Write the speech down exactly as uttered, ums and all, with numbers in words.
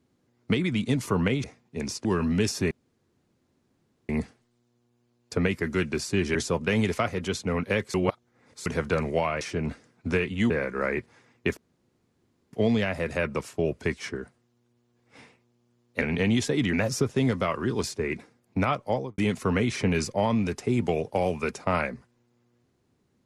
Maybe the information we're missing to make a good decision. Yourself, dang it, if I had just known X, I would have done Y. That you had, right? If only I had had the full picture. And, and you say to you, and that's the thing about real estate. Not all of the information is on the table all the time.